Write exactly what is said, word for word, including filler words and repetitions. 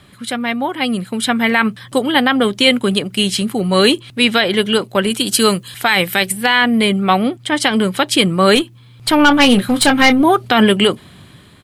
hai không hai mốt đến hai nghìn không trăm hai mươi lăm cũng là năm đầu tiên của nhiệm kỳ chính phủ mới. Vì vậy, lực lượng quản lý thị trường phải vạch ra nền móng cho chặng đường phát triển mới. Trong năm hai nghìn không trăm hai mươi mốt, toàn lực lượng